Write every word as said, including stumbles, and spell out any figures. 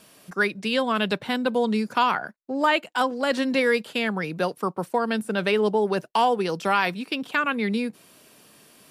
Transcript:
Great deal on a dependable new car. Like a legendary Camry built for performance and available with all-wheel drive, you can count on your new